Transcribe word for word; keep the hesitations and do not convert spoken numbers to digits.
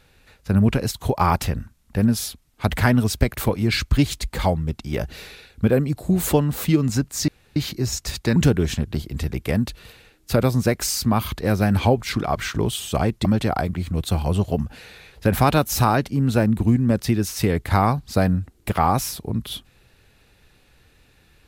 Seine Mutter ist Kroatin. Dennis hat keinen Respekt vor ihr, spricht kaum mit ihr. Mit einem I Q von vierundsiebzig ist Dennis unterdurchschnittlich intelligent. zweitausendsechs macht er seinen Hauptschulabschluss, seitdem sammelt er eigentlich nur zu Hause rum. Sein Vater zahlt ihm seinen grünen Mercedes C L K, sein Gras und